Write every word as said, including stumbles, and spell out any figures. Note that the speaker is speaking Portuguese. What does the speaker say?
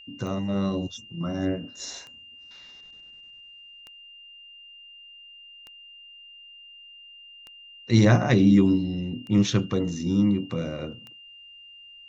Então, Matt. E há aí um, e um champanhezinho para